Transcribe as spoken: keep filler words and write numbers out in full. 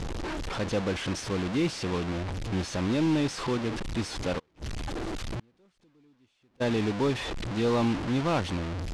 Хотя большинство людей сегодня, несомненно, исходят из второй. Не то чтобы люди считали любовь делом неважным,